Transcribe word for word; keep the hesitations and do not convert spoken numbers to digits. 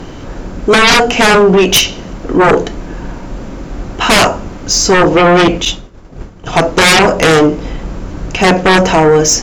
Lower Cambridge Road, Parc Sovereign Hotel and Keppel Towers.